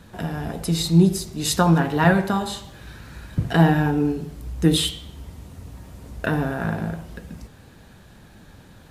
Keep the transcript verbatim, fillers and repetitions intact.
Uh, het is niet je standaard luiertas. Um, dus... Uh,